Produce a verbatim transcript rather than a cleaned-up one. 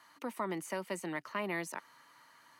Performance sofas and recliners are